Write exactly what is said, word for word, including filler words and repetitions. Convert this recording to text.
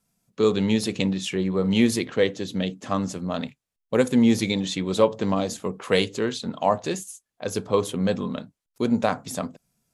build a music industry where music creators make tons of money? What if the music industry was optimized for creators and artists as opposed to middlemen? Wouldn't that be something?